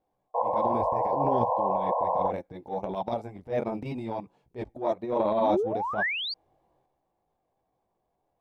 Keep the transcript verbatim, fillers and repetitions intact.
mikä monesti ehkä unohtuu näiden kavereiden kohdalla, varsinkin Fernandinhon Pep Guardiolan alaisuudessa.